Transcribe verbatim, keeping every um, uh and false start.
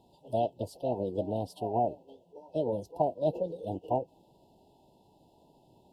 that discovered the master wipe. It was part effort and part